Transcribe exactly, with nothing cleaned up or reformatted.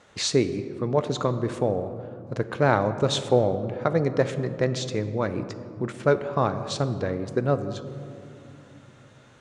You see, from what has gone before, that a cloud thus formed, having a definite density and weight, would float higher some days than others.